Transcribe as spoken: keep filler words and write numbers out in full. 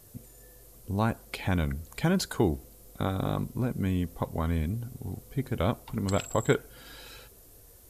Light cannon. Cannon's cool. Um, let me pop one in. We'll pick it up, put it in my back pocket.